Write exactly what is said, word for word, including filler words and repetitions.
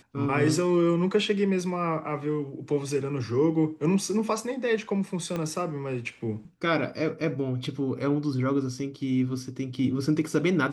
Mas Uhum. eu, eu nunca cheguei mesmo a, a ver o, o povo zerando o jogo. Eu não, sei- não faço nem ideia de como funciona, sabe? Mas, tipo, Cara, é, é bom. Tipo, é um dos jogos assim que você tem que. Você não tem que saber nada